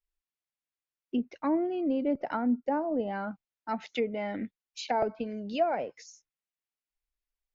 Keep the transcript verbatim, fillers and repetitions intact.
It only needed Aunt Dahlia after them, shouting Yoicks!